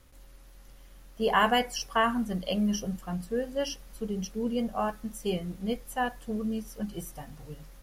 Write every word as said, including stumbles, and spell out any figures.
Die Arbeitssprachen sind Englisch und Französisch, zu den Studienorten zählen Nizza, Tunis und Istanbul.